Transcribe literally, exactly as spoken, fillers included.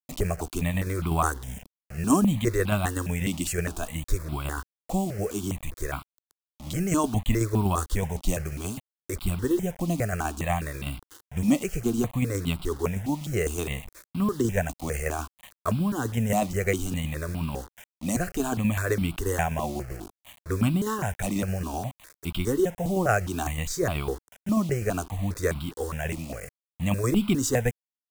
kĩmako kĩnene nĩ ũndũ wa ngi. No ningĩ ndendaga nyamũ iria ingĩ cione ta ĩkĩguoya, koguo ĩgĩtĩkĩra. Ngi nĩ yombũkire igũrũ wa kĩongo kĩa ndume, ĩkĩambĩrĩria kũnegena na njĩra nene. Ndume ĩkĩgeria kũinainia kĩongo nĩguo ngi yehere, no ndĩigana kwehera. Amwona ngi nĩ yathiaga ihenya inene mũno, na ĩgakĩra ndume harĩ mĩkĩre ya maũndũ. Ndume nĩ yarakarire mũno, ĩkĩgeria kũhũra ngi na hĩa ciayo, no ndĩigana kũhutia ngi ona rĩmwe. Nyamũ iria ingĩ nĩ ciathekire